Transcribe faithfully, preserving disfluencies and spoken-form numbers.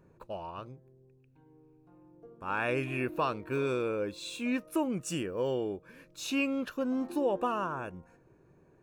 狂。白日放歌须纵酒，青春作伴